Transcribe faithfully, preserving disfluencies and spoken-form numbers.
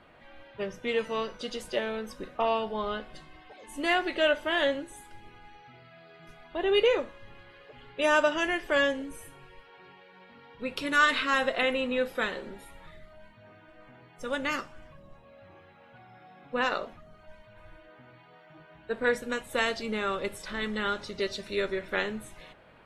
Those beautiful Digistones we all want. So now we go to friends. What do we do? We have a hundred friends. We cannot have any new friends. So what now? Well, the person that said, you know, it's time now to ditch a few of your friends,